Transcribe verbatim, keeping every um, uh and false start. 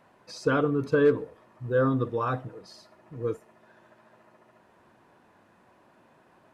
sat on the table, there in the blackness, with